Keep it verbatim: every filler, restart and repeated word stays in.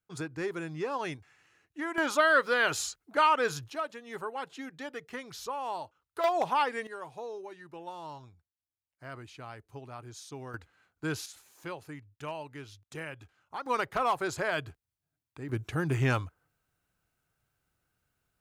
at David and yelling, "You deserve this! God is judging you for what you did to King Saul. Go hide in your hole where you belong." Abishai pulled out his sword. "This filthy dog is dead. I'm going to cut off his head." David turned to him.